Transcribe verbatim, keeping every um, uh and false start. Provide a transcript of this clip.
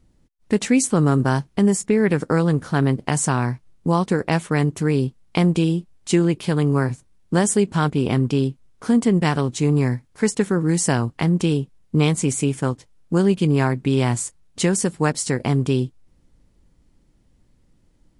Patrice Lumumba, in the spirit of Erland Clement S R, Walter F. Wren the third, M D, Julie Killingworth, Leslie Pompey M D, Clinton Battle Junior, Christopher Russo, M D, Nancy Seafilt, Willie Gignard B S, Joseph Webster M D,